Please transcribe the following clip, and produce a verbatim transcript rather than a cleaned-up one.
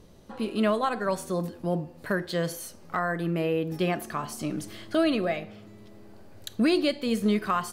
You know, a lot of girls still will purchase already made dance costumes. So anyway, we get these new costumes